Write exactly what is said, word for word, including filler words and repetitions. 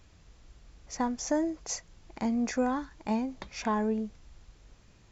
Samson andria and Charle